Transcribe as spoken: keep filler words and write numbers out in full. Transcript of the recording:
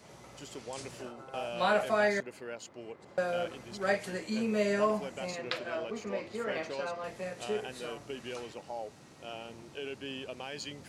Just a wonderful uh, modify ambassador for our sport. Uh, uh, in this right country. To the email, and uh, we can make your amp sound like that too. Uh, and so. The B B L as a whole. Um, it'd be amazing